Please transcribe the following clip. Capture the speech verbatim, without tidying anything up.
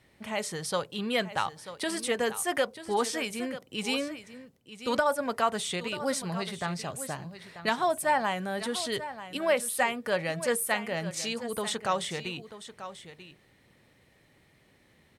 开始的时候一面倒，就是觉得这个博士已经已经读到这么高的学历，为什么会去当小三？然后再来呢，就是因为三个人，这三个人几乎都是高学历，